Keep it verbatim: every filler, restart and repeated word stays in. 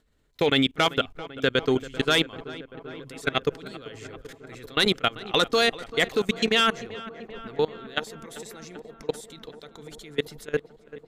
To není pravda. Tebe to určitě zajímá. Ty se na to podíváš. Takže to není pravda. Ale to je, jak to vidím já. Nebo já se prostě snažím oprostit od takových těch věcí, co je